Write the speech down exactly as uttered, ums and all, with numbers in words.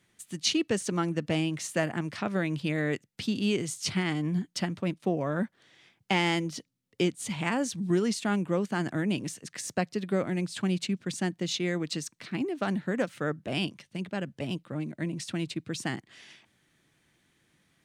It's the cheapest among the banks that I'm covering here. P E is ten, ten point four, and it has really strong growth on earnings. It's expected to grow earnings twenty-two percent this year, which is kind of unheard of for a bank. Think about a bank growing earnings twenty-two percent.